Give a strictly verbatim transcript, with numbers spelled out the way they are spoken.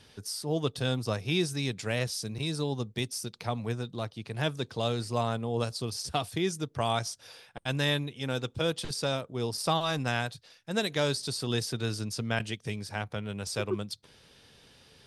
It's all the terms like here's the address and here's all the bits that come with it. Like you can have the clothesline, all that sort of stuff. Here's the price. And then, you know, the purchaser will sign that and then it goes to solicitors and some magic things happen and a settlement's